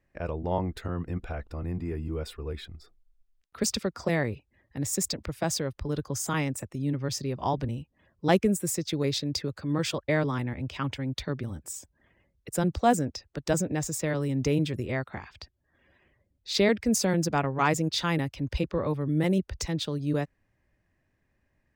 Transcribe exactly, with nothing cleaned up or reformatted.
at a long-term impact on India U S relations? Christopher Clarey, an assistant professor of political science at the University of Albany, likens the situation to a commercial airliner encountering turbulence. It's unpleasant, but doesn't necessarily endanger the aircraft. Shared concerns about a rising China can paper over many potential U S